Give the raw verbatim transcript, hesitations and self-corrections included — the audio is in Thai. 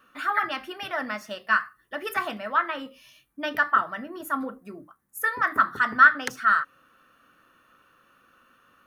ถ้าวันนี้พี่ไม่เดินมาเช็คอะแล้วพี่จะเห็นไหมว่าในในกระเป๋ามันไม่มีสมุดอยู่ซึ่งมันสำคัญมากในฉาก